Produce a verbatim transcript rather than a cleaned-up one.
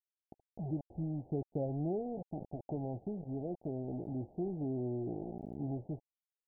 Depuis cette année, pour, pour commencer, je dirais que les choses euh, ne se